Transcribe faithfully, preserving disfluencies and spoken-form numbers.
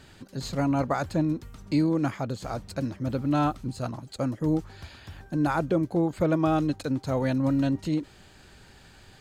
عشرين أربعة يونا حد ساعة تصنح مدبنا مسانا تصنحو إن عدمكو فلما نتنتاوين وننتي